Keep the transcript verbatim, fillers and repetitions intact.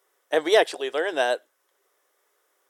And we actually learned that